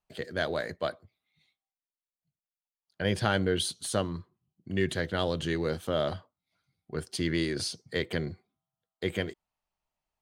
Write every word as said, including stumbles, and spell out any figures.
that way. But anytime there's some new technology with uh with T Vs, it can it can